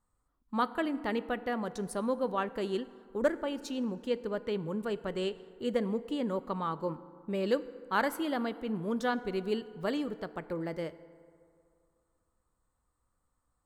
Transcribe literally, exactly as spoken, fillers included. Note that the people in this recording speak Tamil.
மக்களின் தனிப்பட்ட மற்றும் சமூக வாழ்க்கையில் உடற்பயிற்சியின் முக்கியத்துவத்தை முன்வைப்பதே இதன் முக்கிய நோக்கமாகும், மேலும் அரசியலமைப்பின் மூன்றாம் பிரிவில் வலியுறுத்தப்பட்டுள்ளது.